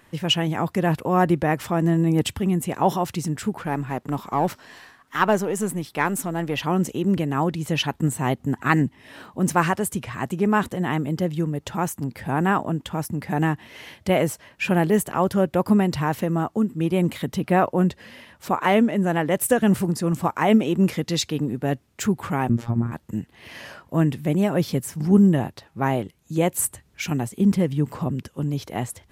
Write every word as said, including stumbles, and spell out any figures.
Sich wahrscheinlich auch gedacht, oh, die Bergfreundinnen, jetzt springen sie auch auf diesen True-Crime-Hype noch auf. Aber so ist es nicht ganz, sondern wir schauen uns eben genau diese Schattenseiten an. Und zwar hat es die Kathi gemacht in einem Interview mit Thorsten Körner. Und Thorsten Körner, der ist Journalist, Autor, Dokumentarfilmer und Medienkritiker und vor allem in seiner letzteren Funktion vor allem eben kritisch gegenüber True-Crime-Formaten. Und wenn ihr euch jetzt wundert, weil jetzt schon das Interview kommt und nicht erst